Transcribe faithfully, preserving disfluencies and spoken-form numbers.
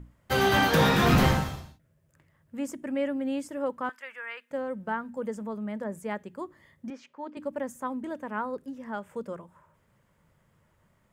Vice-Primeiro-Ministro e Country Director Banco de Desenvolvimento Asiático discute cooperação bilateral e futuro.